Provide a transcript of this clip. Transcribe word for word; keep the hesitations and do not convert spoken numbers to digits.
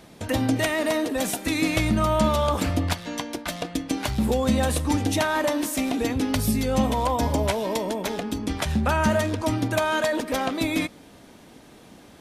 Entender el destino, voy a escuchar el silencio para encontrar el camino.